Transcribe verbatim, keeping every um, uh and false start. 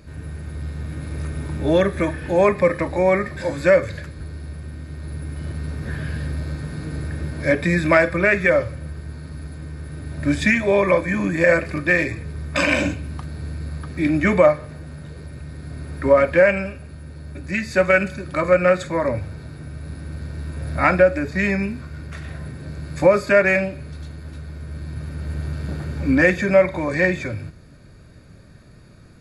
All, pro all protocol observed. It is my pleasure to see all of you here today in Juba to attend the seventh Governors Forum under the theme Fostering National Cohesion.